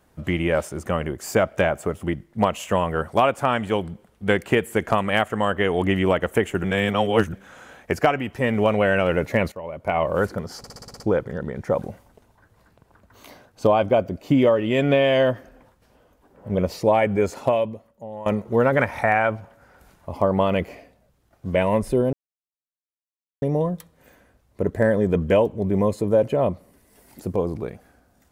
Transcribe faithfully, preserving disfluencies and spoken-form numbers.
B D S is going to accept that, so it's going to be much stronger. A lot of times, you'll the kits that come aftermarket will give you like a fixture to name. It's got to be pinned one way or another to transfer all that power, or it's going to slip and you're going to be in trouble. So I've got the key already in there. I'm going to slide this hub on. We're not going to have a harmonic balancer anymore, but apparently the belt will do most of that job, supposedly.